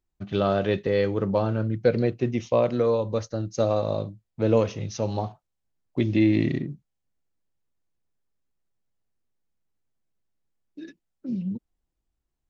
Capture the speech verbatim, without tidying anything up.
anche la rete urbana mi permette di farlo abbastanza veloce, insomma. Quindi